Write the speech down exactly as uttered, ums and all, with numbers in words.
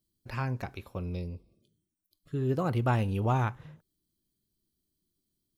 ทางกับอีกคนนึงคือต้องอธิบายอย่างนี้ว่า